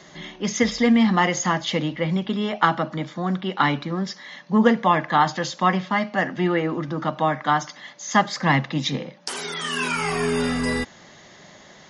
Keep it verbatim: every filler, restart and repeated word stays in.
इस सिलसिले में हमारे साथ शरीक रहने के लिए आप अपने फोन की आईट्यून्स, गूगल पॉडकास्ट और स्पॉटिफाई पर वीओए उर्दू का पॉडकास्ट सब्सक्राइब कीजिए।